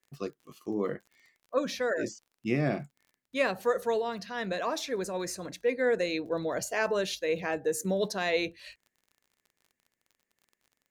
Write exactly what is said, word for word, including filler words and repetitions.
conflict before. Oh, sure. It's, yeah. Yeah, for for a long time. But Austria was always so much bigger. They were more established. They had this multi